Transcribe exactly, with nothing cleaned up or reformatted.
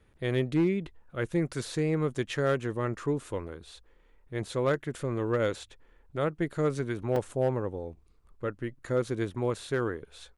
And indeed, I think the same of the charge of untruthfulness, and select it from the rest, not because it is more formidable, but because it is more serious.